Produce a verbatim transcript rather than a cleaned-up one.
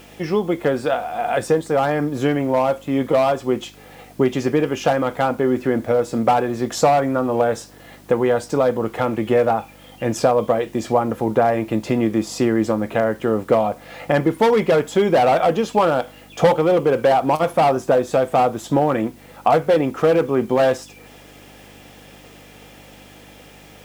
Usual because uh, essentially I am zooming live to you guys, which which is a bit of a shame I can't be with you in person, but it is exciting nonetheless that we are still able to come together and celebrate this wonderful day and continue this series on the character of God. And before we go to that, I, I just want to talk a little bit about my Father's Day so far this morning. I've been incredibly blessed